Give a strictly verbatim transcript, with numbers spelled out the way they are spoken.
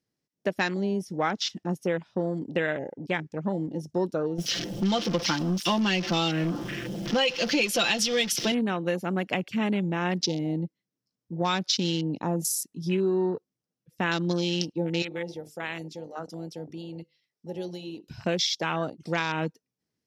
The families watch as their home, their yeah, their home is bulldozed multiple times. Oh my God. Like, okay, so as you were explaining all this, I'm like, I can't imagine watching as you, family, your neighbors, your friends, your loved ones are being literally pushed out, grabbed,